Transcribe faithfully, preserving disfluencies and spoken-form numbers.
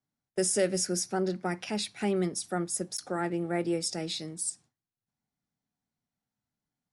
The service was funded by cash payments from subscribing radio stations.